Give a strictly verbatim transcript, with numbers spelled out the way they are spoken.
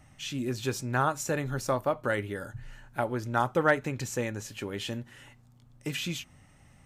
She is just not setting herself up right here. That was not the right thing to say in the situation. If she's